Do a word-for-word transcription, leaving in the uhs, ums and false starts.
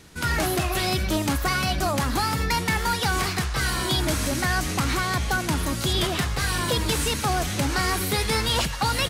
くなったハートの先引き絞ってまっすぐにお願い